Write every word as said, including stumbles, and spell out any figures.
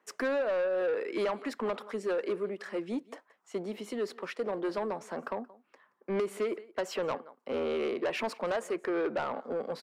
Parce que, euh, et en plus, comme l'entreprise évolue très vite, c'est difficile de se projeter dans deux ans, dans cinq ans, mais c'est passionnant. Et la chance qu'on a, c'est que ben, on, on